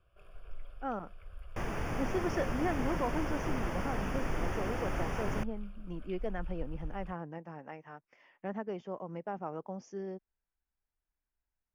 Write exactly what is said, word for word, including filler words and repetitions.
嗯，不是不是，你看，如果换作是你的话，你会怎么做？如果假设今天你有一个男朋友，你很爱他，很爱他，很爱他，然后他跟你说，哦，没办法，我的公司